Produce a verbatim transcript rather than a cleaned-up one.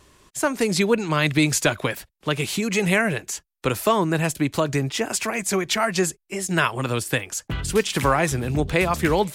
Some things you wouldn't mind being stuck with, like a huge inheritance. But a phone that has to be plugged in just right so it charges is not one of those things. Switch to Verizon and we'll pay off your old